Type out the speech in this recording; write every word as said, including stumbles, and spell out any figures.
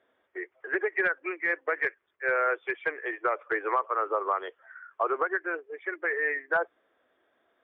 ځکه چې راتلونکي بجټ سیشن اجلاس په زما په نظر باندې او د بجټ سیشن په اجلاس